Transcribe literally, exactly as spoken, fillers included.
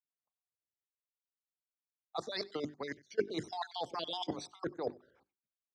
I think we should be far off that long of spiritual